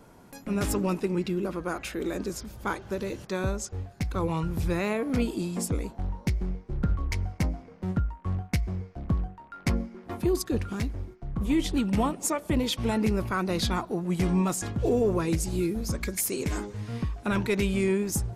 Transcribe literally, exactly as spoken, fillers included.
And that's the one thing we do love about TrueLens, is the fact that it does go on very easily. Feels good, right? Usually once I finish blending the foundation out, you must always use a concealer. And I'm going to use